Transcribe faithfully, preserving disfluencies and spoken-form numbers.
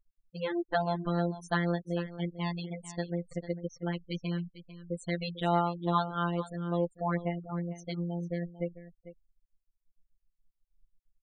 The young fellow boiled silently, and Annie instantly took a dislike to him. His heavy jaw, long eyes, and low forehead were his signals their figure.